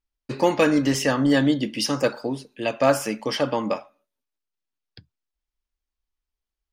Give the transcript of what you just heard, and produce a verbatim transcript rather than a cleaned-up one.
Cette compagnie dessert Miami depuis Santa Cruz, La Paz et Cochabamba.